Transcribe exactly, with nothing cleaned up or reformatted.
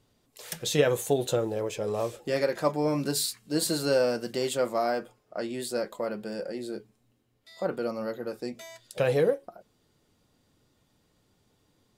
I see you have a full tone there, which I love. Yeah, I got a couple of them. This this is the the Deja Vibe. I use that quite a bit. I use it quite a bit on the record, I think. Can I hear it?